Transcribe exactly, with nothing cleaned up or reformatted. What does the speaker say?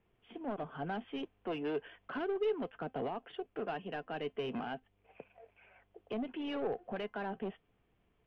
下の話というカードゲームを使ったワークショップが開かれています。エヌピーオー これからフェス